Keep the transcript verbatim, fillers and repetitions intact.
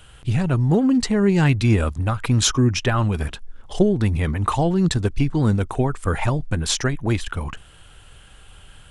He had a momentary idea of knocking Scrooge down with it, holding him and calling to the people in the court for help and a straight waistcoat.